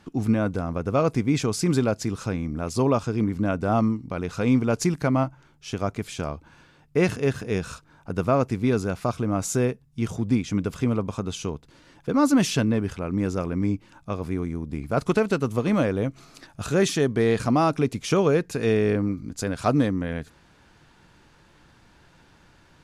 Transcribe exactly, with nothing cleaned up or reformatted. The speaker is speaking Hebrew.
ובני אדם, והדבר הטבעי שעושים זה להציל חיים, לעזור לאחרים, לבני אדם, בעלי חיים, ולהציל כמה שרק אפשר. איך, איך, איך, הדבר הטבעי הזה הפך למעשה ייחודי, שמדווחים עליו בחדשות. ומה זה משנה בכלל מי עזר למי, ערבי או יהודי? ואת כותבת את הדברים האלה, אחרי שבכמה כלי תקשורת, נציין אחד מהם,